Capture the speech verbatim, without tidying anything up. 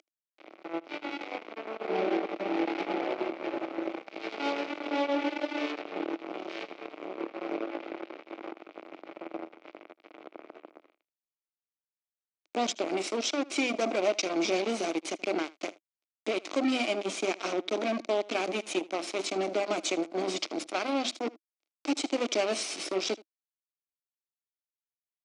Poštovani slušalci, dobro večer vam želi Zorica Premate. Petkom je emisija Autogram po tradiciji posvećena domaćem muzičkom stvaralaštvu, pa ćete večeras slušati